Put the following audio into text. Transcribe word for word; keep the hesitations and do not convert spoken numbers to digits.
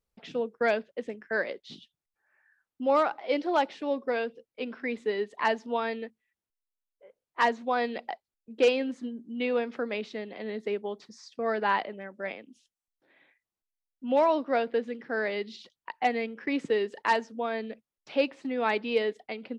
intellectual growth is encouraged. More intellectual growth increases as one as one gains new information and is able to store that in their brains. Moral growth is encouraged and increases as one takes new ideas and can